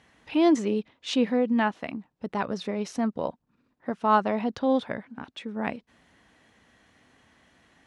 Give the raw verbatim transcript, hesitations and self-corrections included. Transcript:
Pansy, she heard nothing, but that was very simple. Her father had told her not to write.